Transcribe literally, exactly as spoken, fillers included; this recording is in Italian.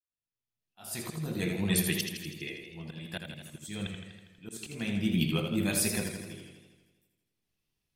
A seconda di alcune specifiche modalità di diffusione, lo schema individua diverse categorie.